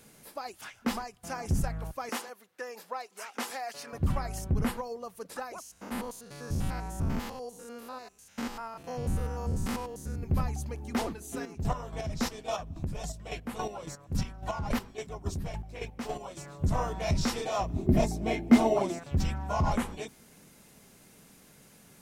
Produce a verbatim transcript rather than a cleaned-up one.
Fight, Mike Tyson, sacrifice everything right. Passion of Christ with a roll of a dice. Most of this ice, holes in the lights. Holes in those holes in the mics make you wanna say, turn that shit up, let's make noise. G five, nigga, respect Cape boys. Turn that shit up, let's make noise. G five, nigga.